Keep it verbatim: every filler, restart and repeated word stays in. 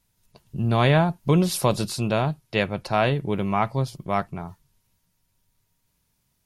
Neuer Bundesvorsitzender der Partei wurde Markus Wagner.